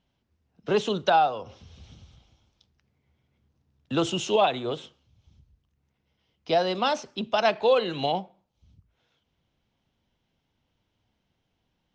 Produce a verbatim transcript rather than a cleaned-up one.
Resultado: los usuarios que además y para colmo